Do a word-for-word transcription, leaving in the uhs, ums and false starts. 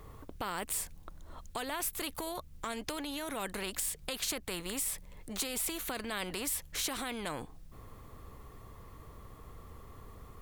पाच. ऑलास्त्रिको आंतोनियो रॉड्रिक्स एकशे तेवीस. जेसी फर्नांडिस शहाण्णव.